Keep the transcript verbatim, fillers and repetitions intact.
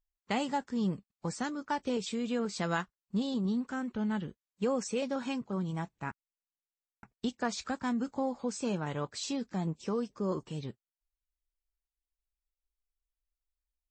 大学院、修課程修了者は、任意任官となる、要制度変更になった。以下歯科幹部候補生はろくしゅうかん教育を受ける。